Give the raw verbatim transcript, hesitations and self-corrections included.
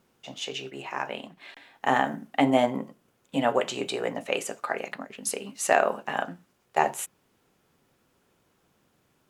should you be having? Um, and then, you know, what do you do in the face of a cardiac emergency? So um, that's